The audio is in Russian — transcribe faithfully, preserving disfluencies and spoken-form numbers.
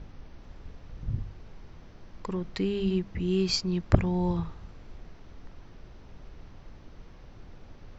крутые песни про